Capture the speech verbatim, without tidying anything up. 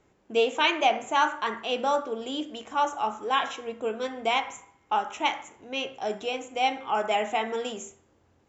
They find themselves unable to leave because of large recruitment debts or threats made against them or their families.